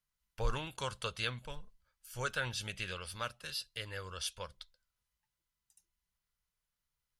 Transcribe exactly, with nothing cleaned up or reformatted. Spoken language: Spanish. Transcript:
Por un corto tiempo, fue transmitido los martes en Eurosport.